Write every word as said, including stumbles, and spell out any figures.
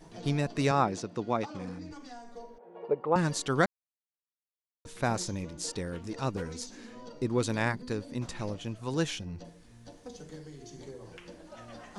he met the eyes of the white man. The glance directly the fascinated stare of the others. It was an act of intelligent volition.